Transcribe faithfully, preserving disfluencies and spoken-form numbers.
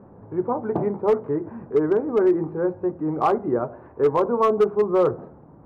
Republic in Turkey, a very, very interesting idea, a what a wonderful word.